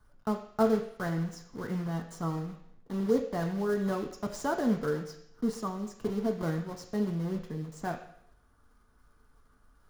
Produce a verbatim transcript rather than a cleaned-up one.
of other friends were in that song, and with them were notes of southern birds whose songs Kitty had learned while spending the winter in the South.